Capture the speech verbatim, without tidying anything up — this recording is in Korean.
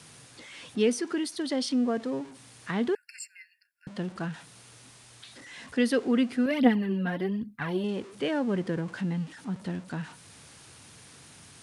예수 그리스도 자신과도 알도록 하시면 어떨까? 그래서 우리 교회라는 말은 아예 떼어버리도록 하면 어떨까?